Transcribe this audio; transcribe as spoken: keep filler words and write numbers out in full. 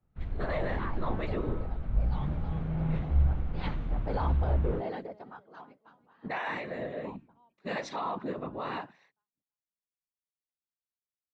ก็เลยเลยลองไปดูไปลองลองเนี่ยไปลองเปิดดูเลยแล้วเดี๋ยวจะมาเล่าให้ฟังว่าได้เลยเผื่อชอบเผื่อแบบว่า